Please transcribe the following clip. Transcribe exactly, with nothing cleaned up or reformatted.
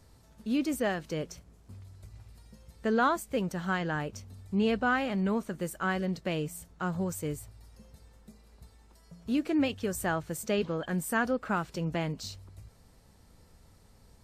You deserved it. The last thing to highlight, nearby and north of this island base, are horses. You can make yourself a stable and saddle crafting bench.